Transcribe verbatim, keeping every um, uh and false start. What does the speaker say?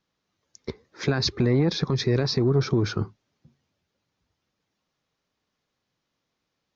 Flash Player se considera seguro su uso.